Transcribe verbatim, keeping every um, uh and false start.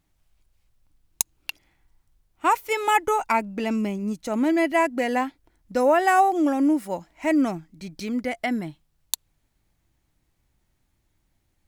Hafi maɖo agbleme nyitsɔmemedagbe la, dɔwɔlawo ŋlɔ nu vɔ henɔ ɖiɖim ɖe eme.